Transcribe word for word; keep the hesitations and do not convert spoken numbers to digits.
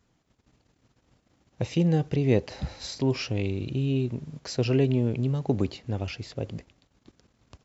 Афина, привет. Слушай, и, к сожалению, не могу быть на вашей свадьбе.